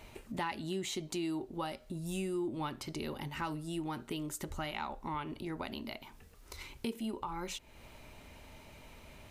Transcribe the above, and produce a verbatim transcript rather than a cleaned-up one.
that you should do what you want to do and how you want things to play out on your wedding day. If you are